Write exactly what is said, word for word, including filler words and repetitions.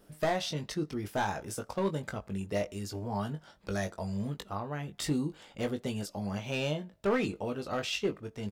Fashion two three five is a clothing company that is one, black owned. All right. Two, everything is on hand. Three, orders are shipped within